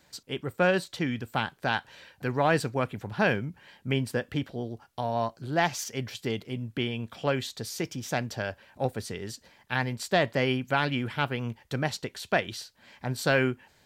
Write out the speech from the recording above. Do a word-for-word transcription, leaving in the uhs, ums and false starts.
It refers to the fact that the rise of working from home means that people are less interested in being close to city centre offices, and instead they value having domestic space. And so